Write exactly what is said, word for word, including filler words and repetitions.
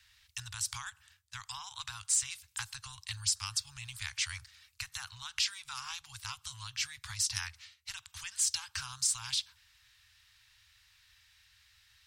And the best part? They're all about safe, ethical, and responsible manufacturing. Get that luxury vibe without the luxury price tag. Hit up quince dot com slash